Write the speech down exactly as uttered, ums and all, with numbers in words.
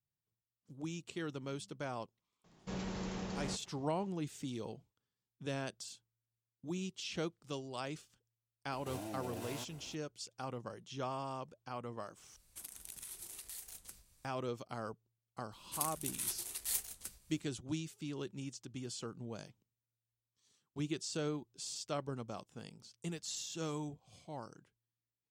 we care the most about, I strongly feel that we choke the life out of our relationships, out of our job, out of our out of our our hobbies because we feel it needs to be a certain way. We get so stubborn about things, and it's so hard.